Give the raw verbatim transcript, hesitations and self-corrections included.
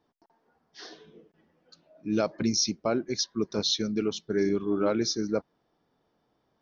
La principal explotación de los predios rurales es la pesca.